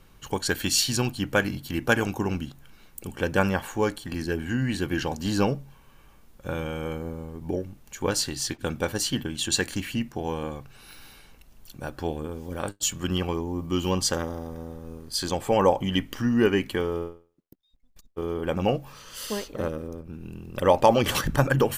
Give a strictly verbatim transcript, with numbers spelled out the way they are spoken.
Je crois que ça fait six ans qu'il n'est pas, qu'il pas allé en Colombie. Donc la dernière fois qu'il les a vus, ils avaient genre dix ans. Euh, bon, tu vois, c'est c'est quand même pas facile. Il se sacrifie pour, euh, bah pour euh, voilà, subvenir aux besoins de sa, ses enfants. Alors, il est plus avec euh, euh, la maman. Ouais. Euh, alors, apparemment, il aurait pas mal d'enfants